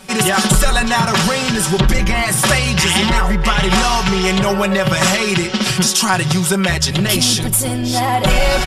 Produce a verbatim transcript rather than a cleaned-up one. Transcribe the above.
Yeah. Selling out arenas with big ass stages, and everybody loved me and no one ever hated. Just try to use imagination.